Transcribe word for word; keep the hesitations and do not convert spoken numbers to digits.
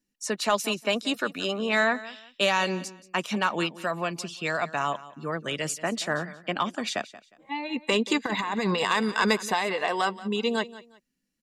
So Chelsea, thank you for being here. And I cannot wait for everyone to hear about your latest venture in authorship. Hey, thank you for having me. I'm I'm excited. I love meeting like